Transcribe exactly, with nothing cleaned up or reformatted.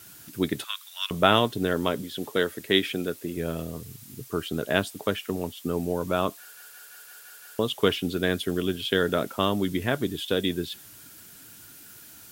we could talk a lot about, and there might be some clarification that the uh, the person that asked the question wants to know more about. Plus questions at answering religious error dot com. We'd be happy to study this